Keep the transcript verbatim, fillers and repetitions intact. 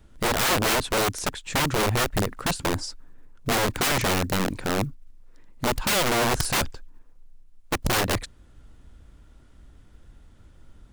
It always raised six children happy at Christmas when the conjurer didn't come. Entirely with Seth, replied X.